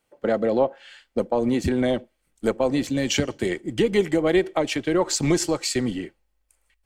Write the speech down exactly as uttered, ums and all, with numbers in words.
приобрело дополнительные, дополнительные черты. Гегель говорит о четырех смыслах семьи.